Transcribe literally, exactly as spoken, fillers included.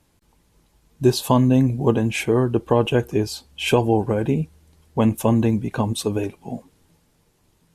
This funding would ensure the project is "shovel-ready" when funding becomes available.